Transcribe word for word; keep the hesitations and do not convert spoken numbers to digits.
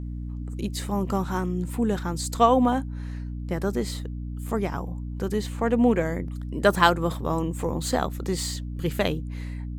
of iets van kan gaan voelen, gaan stromen. Ja, dat is voor jou. Dat is voor de moeder. Dat houden we gewoon voor onszelf. Het is privé.